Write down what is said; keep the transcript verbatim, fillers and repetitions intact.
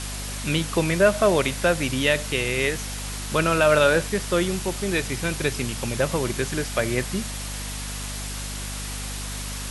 Mi comida favorita diría que es, bueno, la verdad es que estoy un poco indeciso entre si mi comida favorita es el espagueti